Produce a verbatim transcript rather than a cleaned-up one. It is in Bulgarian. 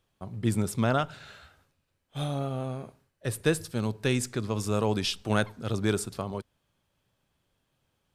бизнесмена. А, естествено, те искат в зародиш, поне разбира се, това е моето